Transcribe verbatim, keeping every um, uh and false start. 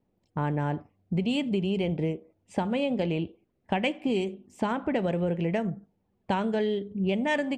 ஆனால் திடீர் திடீரென்று சமயங்களில் கடைக்கு சாப்பிட வருபவர்களிடம் தாங்கள் என்ன அருந்தி